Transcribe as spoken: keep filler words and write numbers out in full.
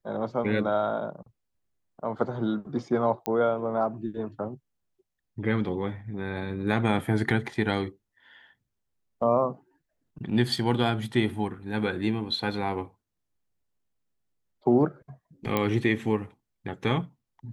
يعني مثلا بجد. آه، أنا فاتح البي سي أنا وأخويا نلعب جيم، فاهم؟ جامد والله، ده اللعبة فيها ذكريات كتير أوي. اه. نفسي برضه ألعب جي تي اي فور، لعبة قديمة بس عايز ألعبها. فور. اه جي تي اي فور لعبتها.